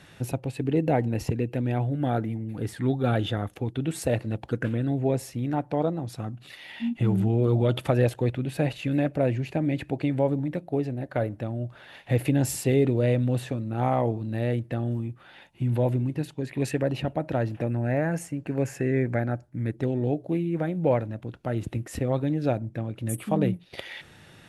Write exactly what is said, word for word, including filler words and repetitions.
essa possibilidade, né? Se ele também arrumar ali um, esse lugar e já for tudo certo, né? Porque eu também não vou assim na tora, não, sabe? Eu Uhum. vou, eu gosto de fazer as coisas tudo certinho, né? Para justamente porque envolve muita coisa, né, cara? Então, é financeiro, é emocional, né? Então, envolve muitas coisas que você vai deixar para trás. Então, não é assim que você vai na, meter o louco e vai embora, né, para outro país. Tem que ser organizado. Então, é que nem eu te falei. Sim.